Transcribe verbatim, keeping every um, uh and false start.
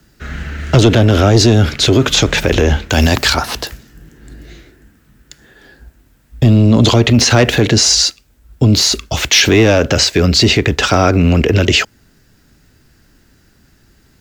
Also deine Reise zurück zur Quelle deiner Kraft. In unserer heutigen Zeit fällt es uns oft schwer, dass wir uns sicher getragen und innerlich